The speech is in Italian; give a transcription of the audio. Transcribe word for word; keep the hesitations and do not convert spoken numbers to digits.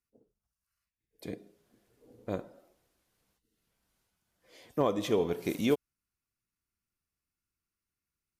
Sì. Eh. No, dicevo perché io